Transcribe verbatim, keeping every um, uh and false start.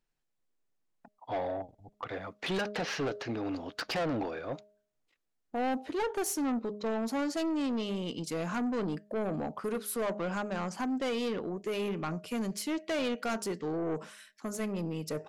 어, 그래요. 필라테스 같은 경우는 어떻게 하는 거예요? 어, 필라테스는 보통 선생님이 이제 한 분 있고, 뭐, 그룹 수업을 하면 삼 대 일, 오 대 일, 많게는 칠 대 일까지도 선생님이 이제